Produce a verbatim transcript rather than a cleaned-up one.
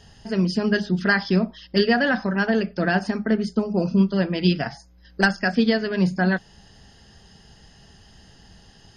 de emisión del sufragio, el día de la jornada electoral se han previsto un conjunto de medidas. Las casillas deben instalar